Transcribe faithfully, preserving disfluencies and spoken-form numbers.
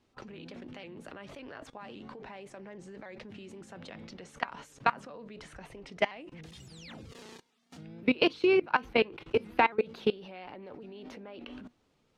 completely different things, and I think that's why equal pay sometimes is a very confusing subject to discuss. That's what we'll be discussing today. The issue I think is very key here, and that we need to make